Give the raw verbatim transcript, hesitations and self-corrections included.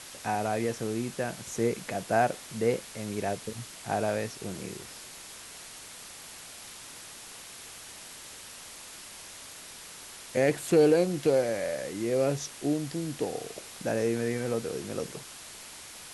Arabia Saudita, C, Qatar, D, Emiratos Árabes Unidos. Excelente, llevas un punto. Dale, dime, dime el otro, dime el otro.